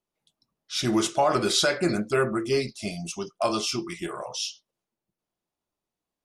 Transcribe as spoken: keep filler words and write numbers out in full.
She was part of the second and third Brigade teams with other superheroes.